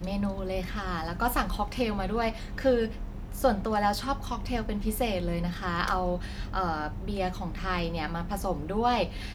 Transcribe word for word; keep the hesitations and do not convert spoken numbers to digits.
เมนูเลยค่ะแล้วก็สั่งค็อกเทลมาด้วยคือส่วนตัวแล้วชอบค็อกเทลเป็นพิเศษเลยนะคะเอาเอ่อเบียร์ของไทยเนี่ยมาผสมด้วย